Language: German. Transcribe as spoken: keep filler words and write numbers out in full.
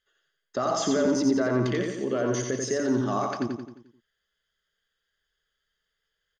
Dazu werden sie mit einem Griff oder einem speziellen Haken